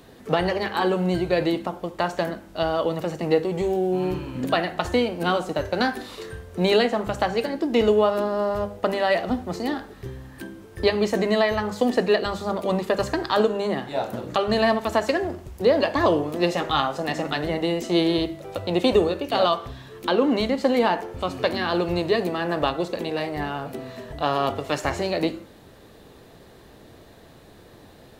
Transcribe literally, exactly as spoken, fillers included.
Banyaknya alumni juga di fakultas dan uh, universitas yang dia tuju, hmm. itu banyak pasti ngaruh sih, karena nilai sama prestasi kan itu di luar penilaian, apa? Maksudnya yang bisa dinilai langsung, bisa dilihat langsung sama universitas kan alumninya. Ya, kalau nilai sama prestasi kan dia nggak tahu di S M A, misalnya S M A-nya di si individu, tapi ya. Kalau alumni dia bisa lihat prospeknya alumni dia gimana, bagus nggak nilainya, uh, prestasi nggak di